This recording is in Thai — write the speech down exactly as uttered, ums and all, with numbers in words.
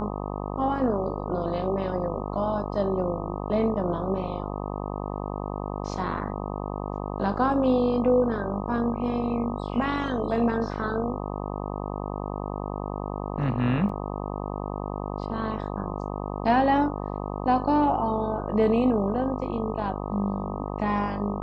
เพราะว่าหนูหนูเลี้ยงแมวอยู่ก็จะอยู่เล่นกับน้องแมวใช่แล้วก็มีดูหนังฟังเพลงบ้างเป็นบางครั้งอือหือใช่ค่ะแล้วแล้วแล้วก็เออเดี๋ยวนี้หนูเริ่มจะอินกับอืมการ